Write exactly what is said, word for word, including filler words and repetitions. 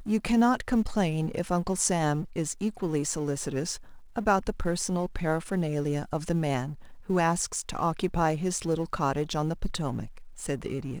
You cannot complain if Uncle Sam is equally solicitous about the personal paraphernalia of the man who asks to occupy his little cottage on the Potomac, said the Idiot.